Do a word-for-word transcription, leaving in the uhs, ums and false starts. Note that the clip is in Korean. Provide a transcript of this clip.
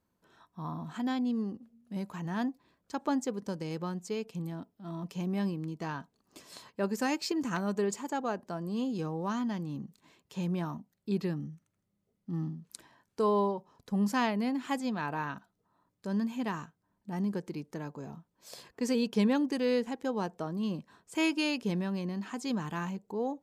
어, 하나님에 관한 첫 번째부터 네 번째 개념, 어, 계명입니다. 여기서 핵심 단어들을 찾아봤더니 여호와 하나님, 계명, 이름, 음, 또 동사에는 하지 마라 또는 해라 라는 것들이 있더라고요. 그래서 이 계명들을 살펴봤더니 세 개의 계명에는 하지 마라 했고